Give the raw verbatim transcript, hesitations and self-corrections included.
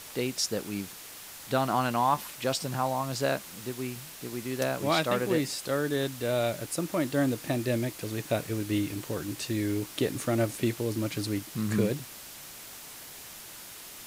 dates that we've done on and off. Justin, how long is that? Did we did we do that? Well, we started I think we it? started uh, at some point during the pandemic because we thought it would be important to get in front of people as much as we mm-hmm. could.